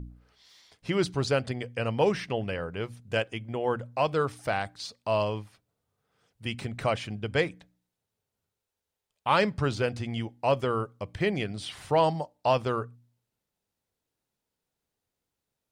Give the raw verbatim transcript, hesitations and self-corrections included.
He was presenting an emotional narrative that ignored other facts of the concussion debate. I'm presenting you other opinions from other